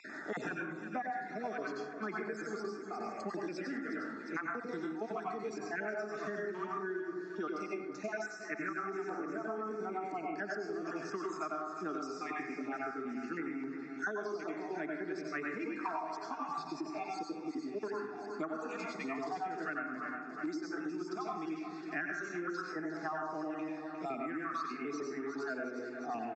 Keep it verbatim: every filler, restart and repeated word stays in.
Back to college, my goodness, it was about twenty physics returns. And I'm thinking, oh my goodness, as I started going through, you know, taking tests and not really finding numbers, not finding pencils, and all that sort of stuff, you know, the science of the math of the dream, I was like, oh my goodness, I hate college. College is absolutely boring. Now, what's interesting, I was talking to a friend of mine recently, he was telling me, as he was in California um, University, basically, he was at a um,